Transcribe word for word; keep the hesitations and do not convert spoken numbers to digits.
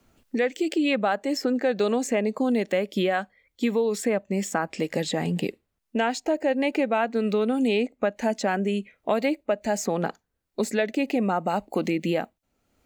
लड़के की ये बातें सुनकर दोनों सैनिकों ने तय किया कि वो उसे अपने साथ लेकर जाएंगे। नाश्ता करने के बाद उन दोनों ने एक पत्था चांदी और एक पत्था सोना उस लड़के के माँ बाप को दे दिया।